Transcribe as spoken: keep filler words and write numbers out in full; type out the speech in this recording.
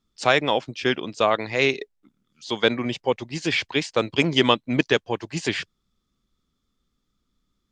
zeigen auf ein Schild und sagen, hey, so wenn du nicht Portugiesisch sprichst, dann bring jemanden mit, der Portugiesisch